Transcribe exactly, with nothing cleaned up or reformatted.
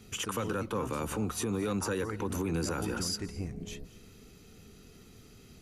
kwadratowa, funkcjonująca jak podwójny zawias.